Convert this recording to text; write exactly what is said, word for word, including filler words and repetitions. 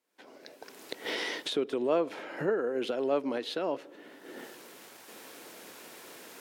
So to love her as I love myself